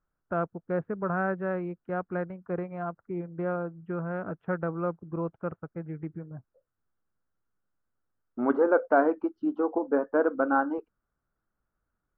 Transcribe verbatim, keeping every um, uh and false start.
तो आपको कैसे बढ़ाया जाए, ये क्या प्लानिंग करेंगे आपकी इंडिया जो है अच्छा डेवलप्ड ग्रोथ कर सके जीडीपी में। मुझे लगता है कि चीजों को बेहतर बनाने